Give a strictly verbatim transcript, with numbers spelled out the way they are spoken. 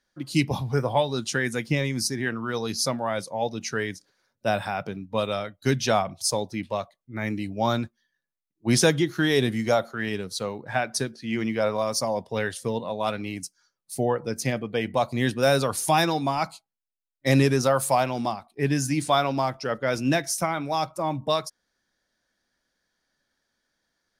to keep up with all the trades. I can't even sit here and really summarize all the trades that happened, but uh, good job, Salty Buck ninety-one. We said get creative. You got creative. So hat tip to you, and you got a lot of solid players, filled a lot of needs for the Tampa Bay Buccaneers. But that is our final mock, and it is our final mock. It is the final mock draft, guys. Next time, Locked On Bucks.